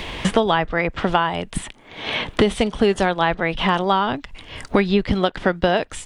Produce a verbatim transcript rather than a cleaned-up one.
the library provides. This includes our library catalog, where you can look for books